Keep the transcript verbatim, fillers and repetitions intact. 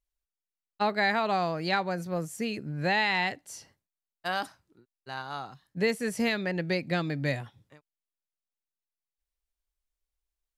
Okay, hold on. Y'all wasn't supposed to see that. Uh, nah. This is him and the big gummy bear.